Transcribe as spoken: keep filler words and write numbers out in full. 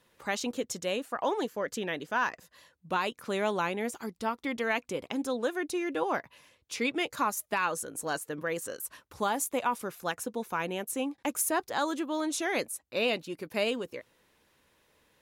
Impression kit today for only fourteen ninety-five. Byte clear aligners are doctor-directed and delivered to your door. Treatment costs thousands less than braces. Plus, they offer flexible financing, accept eligible insurance, and you can pay with your